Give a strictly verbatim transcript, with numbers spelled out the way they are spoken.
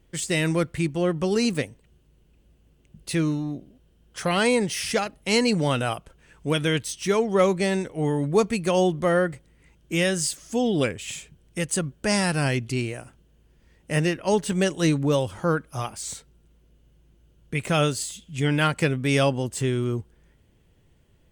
understand what people are believing, to try and shut anyone up, whether it's Joe Rogan or Whoopi Goldberg, is foolish. It's a bad idea. And it ultimately will hurt us because you're not going to be able to